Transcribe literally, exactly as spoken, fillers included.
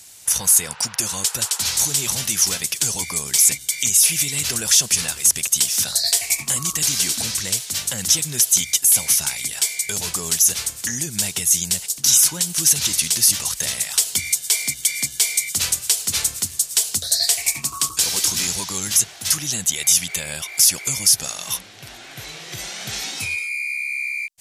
Français en Coupe d'Europe, prenez rendez-vous avec Eurogoals et suivez-les dans leurs championnats respectifs. Un état des lieux complet, un diagnostic sans faille. Eurogoals, le magazine qui soigne vos inquiétudes de supporters. Retrouvez Eurogoals tous les lundis à dix-huit heures sur Eurosport.